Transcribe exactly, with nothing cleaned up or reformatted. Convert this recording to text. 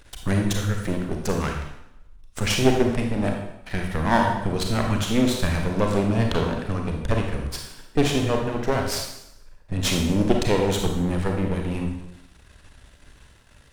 sprang to her feet with delight, for she had been thinking that, after all, it was not much use to have a lovely mantle and elegant petticoats if she had no dress, and she knew the tailors would never be ready in